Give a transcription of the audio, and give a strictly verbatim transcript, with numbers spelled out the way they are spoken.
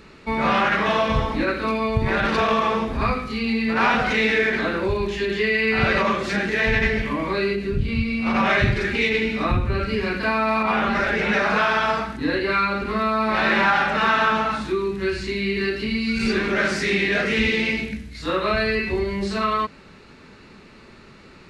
Savai Pungsam